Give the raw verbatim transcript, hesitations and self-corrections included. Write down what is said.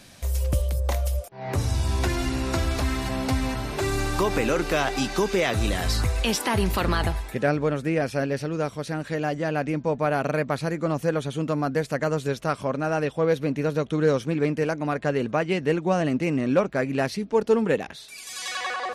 COPE Lorca y COPE Águilas. Estar informado. ¿Qué tal? Buenos días. Les saluda José Ángel Ayala. Tiempo para repasar y conocer los asuntos más destacados de esta jornada de jueves veintidós de octubre de dos mil veinte en la comarca del Valle del Guadalentín, en Lorca, Águilas y Puerto Lumbreras.